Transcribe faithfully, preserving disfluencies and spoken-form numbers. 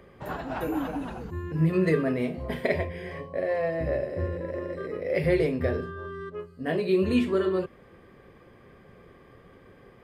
ನಿಮ್ಮದೇ ಮನೆ. ಹೇಳಿ ಅಂಕಲ್, ನನಗೆ ಇಂಗ್ಲೀಷ್ ಬರೋದು